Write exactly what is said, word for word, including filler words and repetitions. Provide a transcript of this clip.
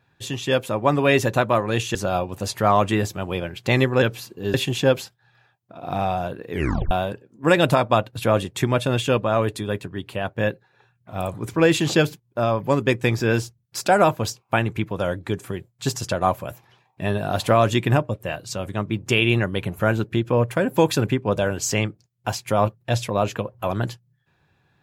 relationships. Uh, one of the ways I talk about relationships uh, with astrology, that's my way of understanding relationships. Uh, uh, we're not going to talk about astrology too much on the show, but I always do like to recap it. Uh, with relationships, uh, one of the big things is start off with finding people that are good for you just to start off with. And uh, astrology can help with that. So if you're going to be dating or making friends with people, try to focus on the people that are in the same astro- astrological element.